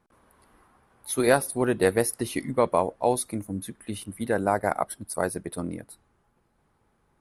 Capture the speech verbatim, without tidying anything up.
Zuerst wurde der westliche Überbau ausgehend vom südlichen Widerlager abschnittsweise betoniert.